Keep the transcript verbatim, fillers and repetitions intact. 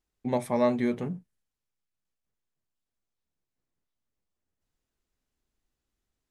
ma falan diyordun.